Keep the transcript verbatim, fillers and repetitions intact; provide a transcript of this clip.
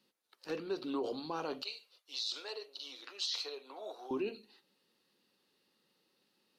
Almad n uɣemmar-agi yezmer ad d-yeglu s kra n wuguren.